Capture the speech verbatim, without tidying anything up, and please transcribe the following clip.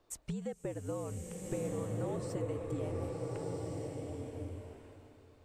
Pide perdón, pero no se detiene.